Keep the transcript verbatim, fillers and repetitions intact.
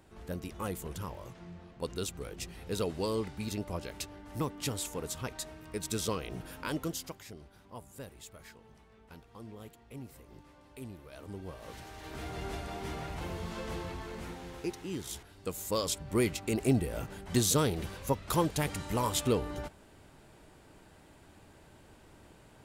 than the Eiffel Tower. But this bridge is a world-beating project, not just for its height. Its design and construction are very special and unlike anything anywhere in the world. It is the first bridge in India designed for contact blast load.